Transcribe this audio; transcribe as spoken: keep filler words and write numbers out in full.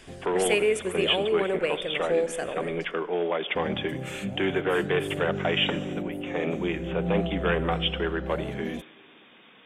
Mercedes was the only one awake in the whole settlement. Something which we're always trying to do the very best for our patients that we can with. So thank you very much to everybody who's